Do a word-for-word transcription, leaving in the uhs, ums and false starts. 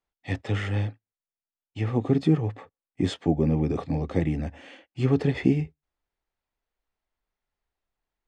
«Это же его гардероб», — испуганно выдохнула Карина. «Его трофеи?»